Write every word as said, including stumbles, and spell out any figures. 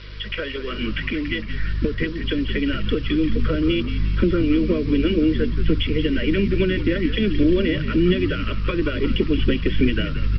채취하려고 하는 특히 이제 뭐 대북 정책이나 또 지금 북한이 항상 요구하고 있는 공사 조치 해제나 이런 부분에 대한 일종의 무언의 압력이다, 압박이다 이렇게 볼 수가 있겠습니다.